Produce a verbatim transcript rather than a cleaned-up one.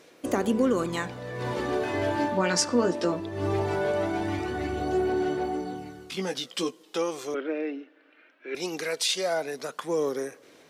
di Bologna. Buon ascolto. Prima di tutto vorrei ringraziare da cuore